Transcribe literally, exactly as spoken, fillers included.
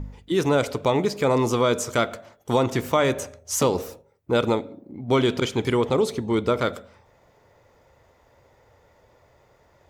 И знаю, что по-английски она называется как quantified self. Наверное, более точный перевод на русский будет, да, как